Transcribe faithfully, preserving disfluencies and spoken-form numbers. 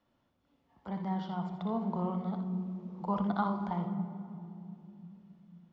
продажа авто в горно алтай